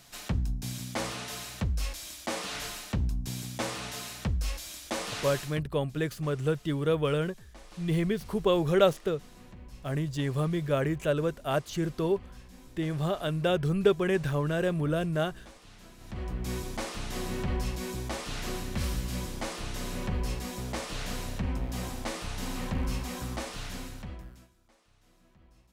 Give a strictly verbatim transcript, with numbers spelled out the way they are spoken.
apartment कॉम्प्लेक्समधलं तीव्र वळण नेहमीच खूप अवघड असतं आणि जेव्हा मी गाडी चालवत आत शिरतो, तेव्हा अंदाधुंदपणे धावणाऱ्या मुलांना